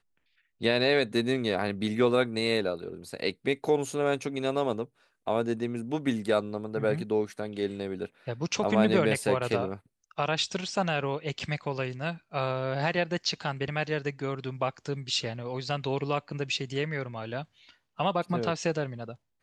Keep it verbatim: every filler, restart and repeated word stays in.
Yani evet, dediğim gibi hani bilgi olarak neyi ele alıyoruz? Mesela ekmek konusuna ben çok inanamadım. Ama dediğimiz bu bilgi Hı anlamında hı. belki doğuştan gelinebilir. Ya bu çok Ama ünlü bir hani örnek bu mesela arada. kelime. Araştırırsan eğer o ekmek olayını, e, her yerde çıkan, benim her yerde gördüğüm, baktığım bir şey. Yani o yüzden doğruluğu hakkında bir şey diyemiyorum hala. Ama bakmanı Evet. tavsiye ederim yine de.